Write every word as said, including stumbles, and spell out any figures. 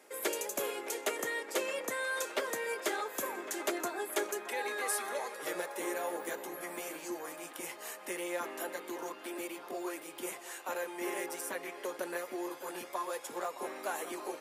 ये मैं तेरा हो गया, तू भी मेरी होएगी के, तेरे हाथा दा तू रोटी मेरी पोएगी के। अरे मेरे जिसा डिट्टो तन्ने और को नहीं पावे, छोरा कोका है ये को